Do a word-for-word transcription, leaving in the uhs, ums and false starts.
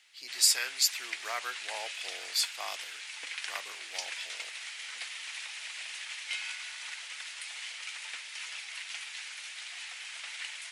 He descends through Robert Walpole's father, Robert Walpole.